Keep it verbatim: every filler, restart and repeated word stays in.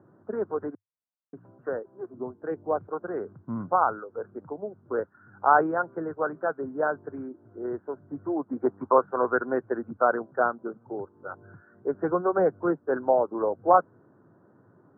tre potevi, cioè io dico un tre quattro tre, mm. fallo, perché comunque hai anche le qualità degli altri eh, sostituti che ti possono permettere di fare un cambio in corsa, e secondo me questo è il modulo. quattro